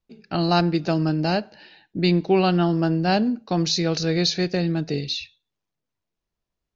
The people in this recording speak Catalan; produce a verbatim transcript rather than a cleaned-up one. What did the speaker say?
en l'àmbit del mandat, vinculen el mandant com si els hagués fet ell mateix.